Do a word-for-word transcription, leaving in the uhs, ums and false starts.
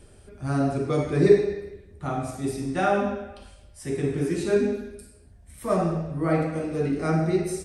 Hands above the hip, palms facing down. Second position, thumb right under the armpits.